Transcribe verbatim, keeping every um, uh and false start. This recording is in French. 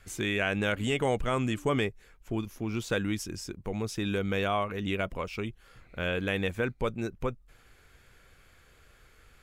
C'est à ne rien comprendre des fois, mais faut, faut juste saluer. C'est, c'est, pour moi, c'est le meilleur ailier rapproché euh, de la N F L. Pas de, pas de...